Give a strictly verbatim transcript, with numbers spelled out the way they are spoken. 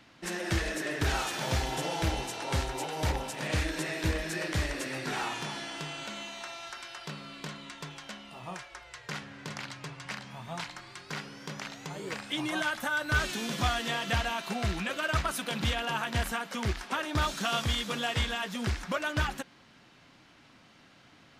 Inilah tanah tumpahnya darahku. Negara pasukan biarlah hanya satu. Harimau kami berlari laju, belang nak